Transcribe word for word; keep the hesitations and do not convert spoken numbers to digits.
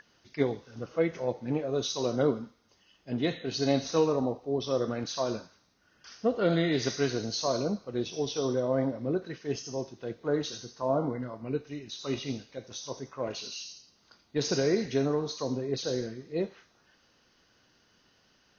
killed, and the fate of many others still unknown, and yet President Cyril Ramaphosa remains silent. Not only is the President silent, but is also allowing a military festival to take place at a time when our military is facing a catastrophic crisis. Yesterday, generals from the S A F